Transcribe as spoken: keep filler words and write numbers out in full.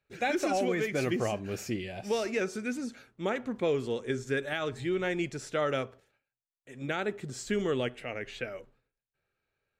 That's always been a problem with C E S. Well, yeah, so this is my proposal is that, Alex, you and I need to start up not a consumer electronics show,